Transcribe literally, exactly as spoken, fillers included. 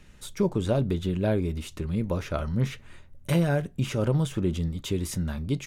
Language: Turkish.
çok özel beceriler geliştirmeyi başarmış. Eğer iş arama sürecinin içerisinden geçiyorsanız,